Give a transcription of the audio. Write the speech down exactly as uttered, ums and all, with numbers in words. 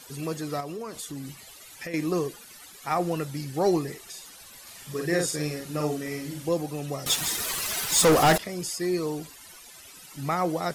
as much as I want to, hey, look, I want to be Rolex. But they're saying, no, man, you bubblegum watches. So I can't sell my watch